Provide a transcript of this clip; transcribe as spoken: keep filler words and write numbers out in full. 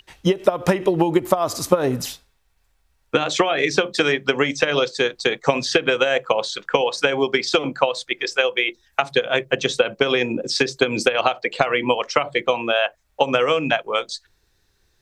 yet the people will get faster speeds. That's right. It's up to the, the retailers to, to consider their costs. Of course, there will be some costs because they'll be have to adjust their billing systems. They'll have to carry more traffic on their on their own networks.